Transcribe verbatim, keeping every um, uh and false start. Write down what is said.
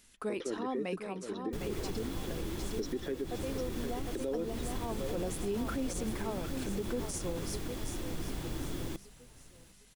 Great harm may come from debated inflows, but they will be less and less harmful as the increasing current from the good source.